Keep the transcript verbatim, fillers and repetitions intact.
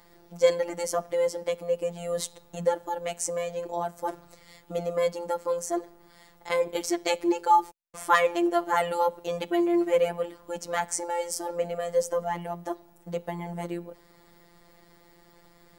Generally, this optimization technique is used either for maximizing or for minimizing the function, and it's a technique of finding the value of independent variable which maximizes or minimizes the value of the dependent variable.